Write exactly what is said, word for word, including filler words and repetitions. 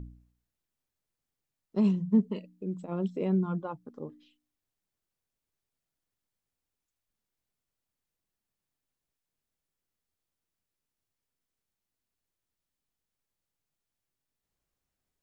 انت عملت ايه النهارده على الفطار؟